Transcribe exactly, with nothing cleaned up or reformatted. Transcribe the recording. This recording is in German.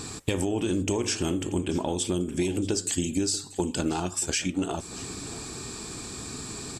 Er wurde in Deutschland und im Ausland während des Krieges und danach verschiedenartig